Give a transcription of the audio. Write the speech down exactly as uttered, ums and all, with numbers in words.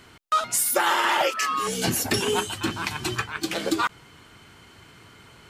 Psych!